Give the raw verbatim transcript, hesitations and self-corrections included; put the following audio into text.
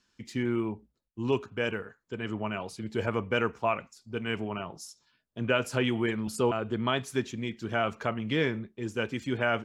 to look better than everyone else. You need to have a better product than everyone else. And that's how you win. So uh, the mindset that you need to have coming in is that if you have